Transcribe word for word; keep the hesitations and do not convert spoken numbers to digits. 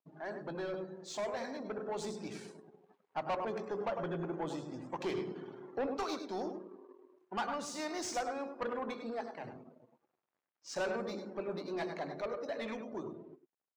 eh, benda soleh ni benda positif. Apa-apa yang kita buat benda-benda positif. Okey, untuk itu manusia ni selalu perlu diingatkan, selalu di, perlu diingatkan. Kalau tidak dilupa,